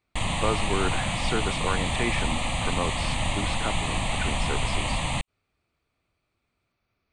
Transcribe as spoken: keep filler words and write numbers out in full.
Buzzword service orientation promotes loose coupling between services.